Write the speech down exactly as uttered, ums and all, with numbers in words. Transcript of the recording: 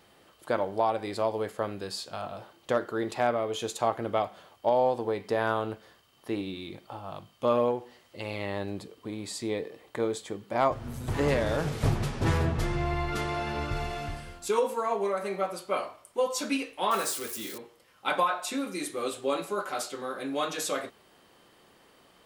I've got a lot of these, all the way from this uh, dark green tab I was just talking about, all the way down the uh, bow, and we see it goes to about there. So overall, what do I think about this bow? Well, to be honest with you, I bought two of these bows, one for a customer and one just so I could